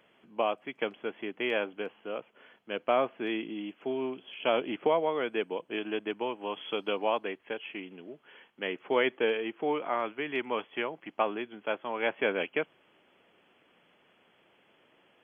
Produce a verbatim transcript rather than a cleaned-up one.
bâti comme société à asbestos. Mais je pense qu'il faut il faut avoir un débat. Et le débat va se devoir d'être fait chez nous. Mais il faut être il faut enlever l'émotion puis parler d'une façon rationnelle.